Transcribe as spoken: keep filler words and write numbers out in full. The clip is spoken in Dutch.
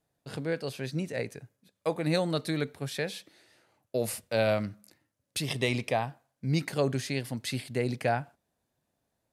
gebeurt als we eens niet eten. Ook een heel natuurlijk proces. Of um, psychedelica, microdoseren van psychedelica.